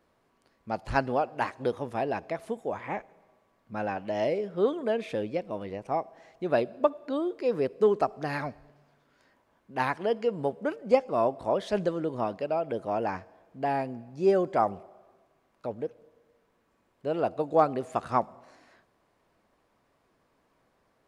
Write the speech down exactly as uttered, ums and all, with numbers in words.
Mà thành quả đạt được không phải là các phước quả, mà là để hướng đến sự giác ngộ và giải thoát. Như vậy bất cứ cái việc tu tập nào đạt đến cái mục đích giác ngộ khỏi sanh tử luân hồi, cái đó được gọi là đang gieo trồng công đức. Đó là có quan điểm Phật học